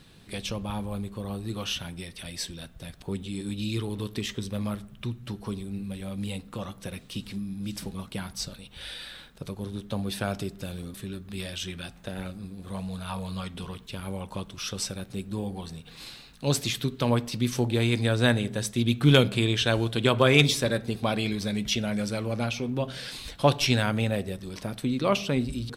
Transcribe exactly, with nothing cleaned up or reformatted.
Csabával, mikor az igazsággyertyái születtek, hogy, hogy íródott, és közben már tudtuk, hogy milyen karakterek kik mit fognak játszani. Tehát akkor tudtam, hogy feltétlenül Fülöpi Erzsébettel, Ramonával, Nagy Dorottyával, Katussal szeretnék dolgozni. Azt is tudtam, hogy Tibi fogja írni a zenét. Ez Tibi külön kérése volt, hogy abban én is szeretnék már élőzenét csinálni az előadásodban. Hadd csinálom én egyedül. Tehát, hogy így lassan így, így